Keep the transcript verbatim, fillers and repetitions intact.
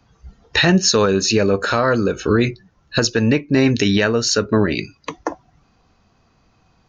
Pennzoil's yellow car livery has been nicknamed the Yellow Submarine.